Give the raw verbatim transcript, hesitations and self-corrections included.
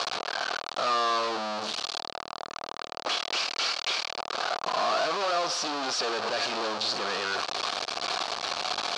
Um, uh, everyone else seemed to say that Becky Lynch is going to enter.